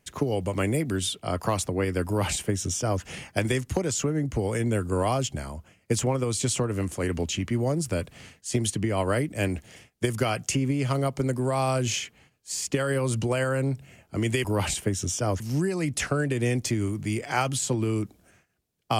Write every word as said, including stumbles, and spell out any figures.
It's cool, but my neighbors uh, across the way, their garage faces south, and they've put a swimming pool in their garage now. It's one of those just sort of inflatable, cheapy ones that seems to be all right. And they've got T V hung up in the garage, stereos blaring. I mean, the garage faces south. Really turned it into the absolute